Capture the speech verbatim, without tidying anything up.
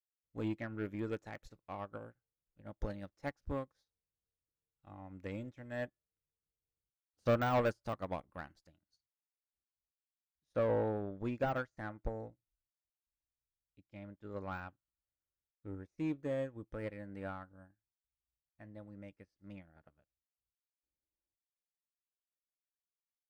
where you can review the types of auger, you know, plenty of textbooks, um, the internet. So now let's talk about gram stains. So we got our sample. It came into the lab. We received it. We played it in the auger. And then we make a smear out of it.